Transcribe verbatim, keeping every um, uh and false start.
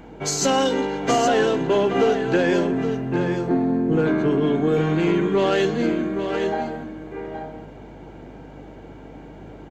Sung high above the dale, little Willie Riley.